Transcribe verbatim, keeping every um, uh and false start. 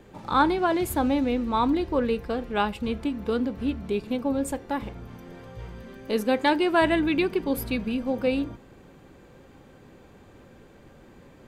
आने वाले समय में मामले को लेकर राजनीतिक द्वंद्व भी देखने को मिल सकता है। इस घटना के वायरल वीडियो की पुष्टि भी हो गई।